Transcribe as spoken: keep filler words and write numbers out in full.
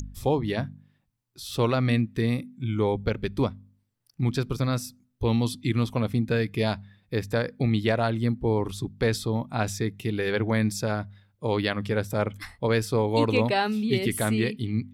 fobia solamente lo perpetúa. Muchas personas podemos irnos con la finta de que ah, este, humillar a alguien por su peso hace que le dé vergüenza o ya no quiera estar obeso o gordo. Y que cambie. Y que cambie. Sí. Y